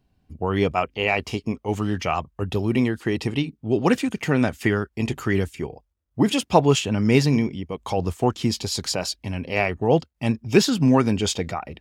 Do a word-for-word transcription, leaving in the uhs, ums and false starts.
worry about A I taking over your job or diluting your creativity? Well, what if you could turn that fear into creative fuel? We've just published an amazing new ebook called The Four Keys to Success in an A I World, and this is more than just a guide.